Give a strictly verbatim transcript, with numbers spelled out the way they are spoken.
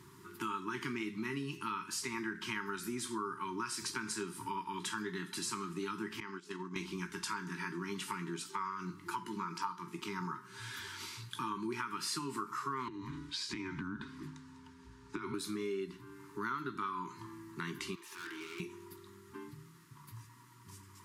Uh, Leica made many uh, standard cameras. These were a less expensive uh, alternative to some of the other cameras they were making at the time that had rangefinders on, coupled on top of the camera. Um, we have a silver chrome standard that was made around about nineteen thirty-eight.